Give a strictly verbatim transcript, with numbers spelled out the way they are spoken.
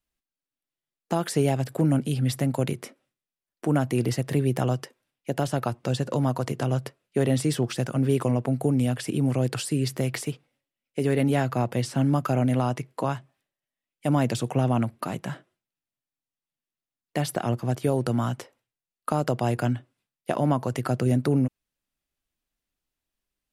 Taakse jäävät kunnon ihmisten kodit, punatiiliset rivitalot ja tasakattoiset omakotitalot, joiden sisukset on viikonlopun kunniaksi imuroitu siisteiksi ja joiden jääkaapeissa on makaronilaatikkoa ja maitosuklaavanukkaita. Tästä alkavat joutomaat, kaatopaikan ja omakotikatujen tunnu.